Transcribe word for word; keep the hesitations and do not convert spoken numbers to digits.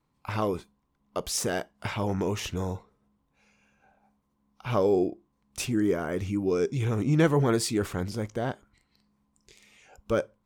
how upset, how emotional, how teary-eyed he would. You know, you never want to see your friends like that. But